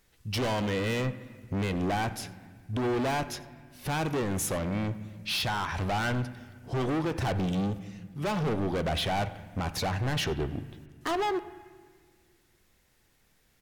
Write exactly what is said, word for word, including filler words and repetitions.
جامعه، ملت، دولت، فرد انسانی، شهروند، حقوق طبیعی و حقوق بشر مطرح نشده بود. اما